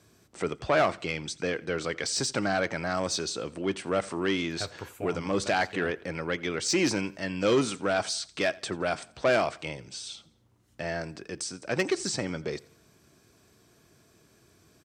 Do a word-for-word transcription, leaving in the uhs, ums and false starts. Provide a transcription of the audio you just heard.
for the playoff games, there, there's like a systematic analysis of which referees were the most the best, accurate yeah. in the regular season, and those refs get to ref playoff games. And it's I think it's the same in baseball.